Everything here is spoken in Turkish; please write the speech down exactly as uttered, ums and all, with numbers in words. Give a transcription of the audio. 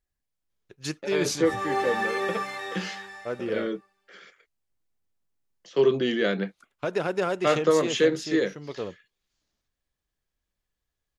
Ciddi Evet, misin? çok büyük onlar. Hadi ya. Evet, sorun değil yani. Hadi hadi hadi Ha tamam, şemsiye şemsiye şemsiye. düşün bakalım.